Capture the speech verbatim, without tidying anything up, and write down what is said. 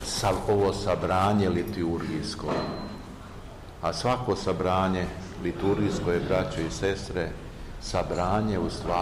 sav ovo sabranje liturgijsko. A svako sabranje liturgijsko je, braćo i sestre, sabranje u stvari